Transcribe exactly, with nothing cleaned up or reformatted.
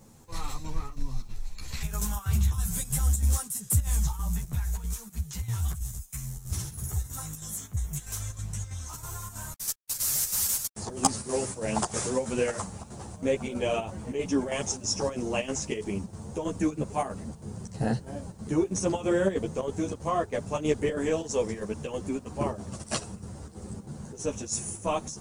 These girlfriends, but they're over there making uh, major ramps and destroying the landscaping. Don't do it in the park. Okay. Do it in some other area, but don't do it in the park. Got plenty of bare hills over here, but don't do it in the park. This stuff just fucks